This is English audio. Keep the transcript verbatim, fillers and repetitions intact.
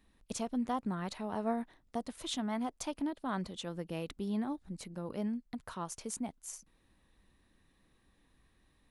It happened that night, however, that the fisherman had taken advantage of the gate being open to go in and cast his nets.